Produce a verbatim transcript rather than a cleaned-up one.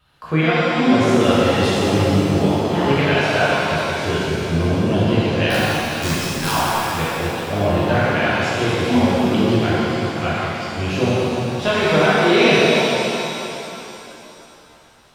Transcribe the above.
Kunne jeg, hvad hedder det, stole på mine ord? Det kan være svært at respektere det for nogen, og det kan være, at krav bliver brugt ordentligt. Der kan være forskellige former for indirekte og diskrimination. Så vi gør det ikke.